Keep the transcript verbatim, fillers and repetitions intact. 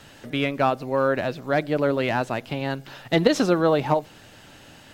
be in God's Word as regularly as I can. And this is a really helpful